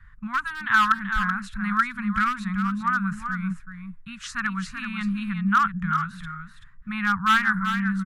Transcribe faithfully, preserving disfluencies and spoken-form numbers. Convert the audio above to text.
More than an hour had passed, and they were even dozing when one of the three, each said it was he and he had not dozed, made out Ryder Hood and his